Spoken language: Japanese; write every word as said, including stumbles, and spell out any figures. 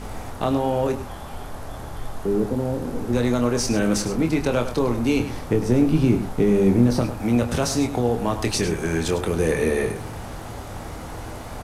あの横の左側のレッスンになりますけど、見ていただく通りに全機器、えー、皆さんみんなプラスにこう回ってきている状況で。えー